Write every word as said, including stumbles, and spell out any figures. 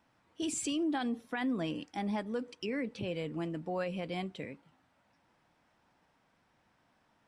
He seemed unfriendly and had looked irritated when the boy had entered.